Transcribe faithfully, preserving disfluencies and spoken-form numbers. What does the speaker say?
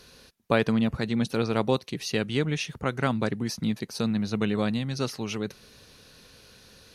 Поэтому необходимость разработки всеобъемлющих программ борьбы с неинфекционными заболеваниями заслуживает